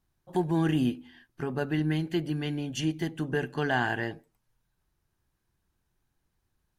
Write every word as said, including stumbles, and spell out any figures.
Dopo morì, probabilmente di meningite tubercolare.